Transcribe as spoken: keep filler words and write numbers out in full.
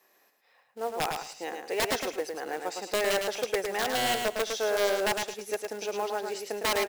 No właśnie, to ja też lubię zmiany. Właśnie to ja też lubię zmiany, bo też zawsze widzę w tym, że można gdzieś ten dalej